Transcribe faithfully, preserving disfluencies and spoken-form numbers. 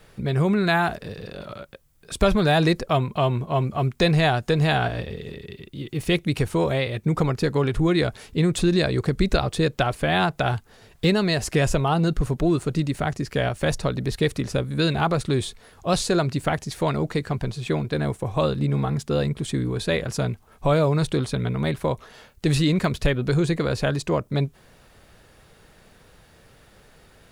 Men humlen er... Øh, spørgsmålet er lidt om, om, om, om den her, den her øh, effekt, vi kan få af, at nu kommer det til at gå lidt hurtigere, endnu tidligere, jo kan bidrage til, at der er færre, der ender med at skære sig meget ned på forbruget, fordi de faktisk er fastholdt i beskæftigelse. Vi ved, en arbejdsløs, også selvom de faktisk får en okay kompensation, den er jo forhøjet lige nu mange steder, inklusive i U S A, altså en højere understøttelse, end man normalt får. Det vil sige, at indkomsttabet behøver ikke at være særlig stort, men